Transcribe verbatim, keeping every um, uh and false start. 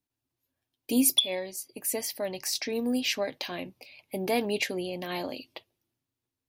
These pairs exist for an extremely short time and then mutually annihilate.